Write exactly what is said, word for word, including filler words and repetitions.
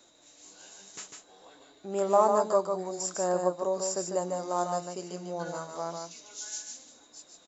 милана гогунская вопросы для милана филимонова